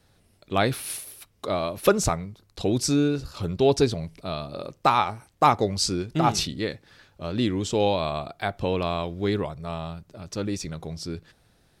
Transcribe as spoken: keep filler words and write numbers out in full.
来呃分散投资很多这种呃大大公司、大企业，嗯、呃，例如说呃 Apple 啦、微软啦、呃这类型的公司。